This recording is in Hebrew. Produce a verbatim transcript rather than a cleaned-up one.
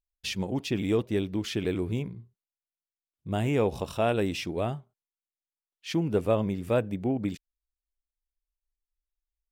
משמעות של להיות ילדו של אלוהים? מהי ההוכחה על הישועה? שום דבר מלבד דיבור בלבד.